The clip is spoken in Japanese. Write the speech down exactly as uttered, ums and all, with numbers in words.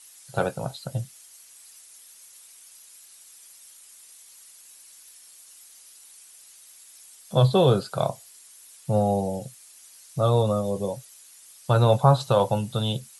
食べてましたね。あ、そうですか。おー、なるほど、なるほど。まあでもパスタは本当に